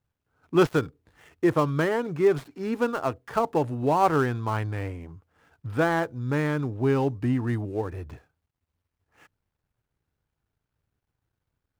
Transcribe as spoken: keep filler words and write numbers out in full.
Listen, if a man gives even a cup of water in my name, that man will be rewarded.